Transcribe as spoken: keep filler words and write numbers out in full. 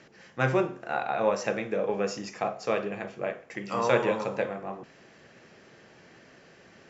my phone I I was having the overseas card so I didn't have like three G so I didn't contact my mum